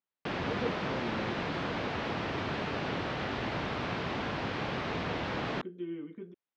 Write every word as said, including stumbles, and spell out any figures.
We could do we could